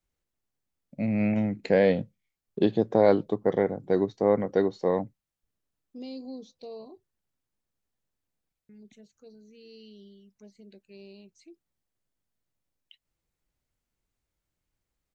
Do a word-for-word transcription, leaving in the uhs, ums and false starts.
Mm, ok. ¿Y qué tal tu carrera? ¿Te gustó o no te gustó? Me gustó muchas cosas y pues siento que sí.